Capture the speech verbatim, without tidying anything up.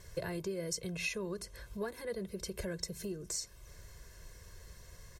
ideas in short, one hundred fifty character fields.